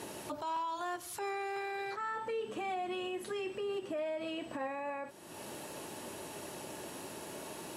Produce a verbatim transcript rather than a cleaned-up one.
A ball of fur. Happy kitty, sleepy kitty, purr.